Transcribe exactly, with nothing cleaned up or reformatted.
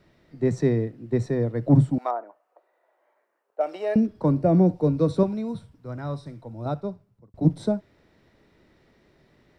de ese, de ese recurso humano. También contamos con dos ómnibus donados en comodato por CUTSA.